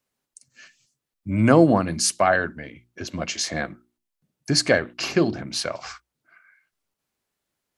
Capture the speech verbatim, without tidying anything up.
No one inspired me as much as him. This guy killed himself.